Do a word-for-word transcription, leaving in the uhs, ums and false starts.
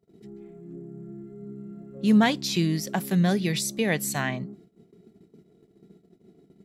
You might choose a familiar spirit sign.